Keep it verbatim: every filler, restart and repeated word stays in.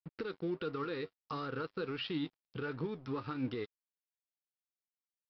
ಚಿತ್ರಕೂಟದೊಳೆ ಆ ರಸ ಋಷಿ ರಘುದ್ವಹಂಗೆ